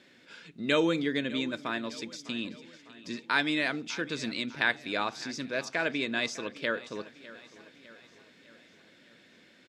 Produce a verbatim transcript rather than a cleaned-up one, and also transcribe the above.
knowing you're going to be in the final sixteen. I mean, I'm sure it doesn't impact the offseason, but that's got to be a nice little carrot to look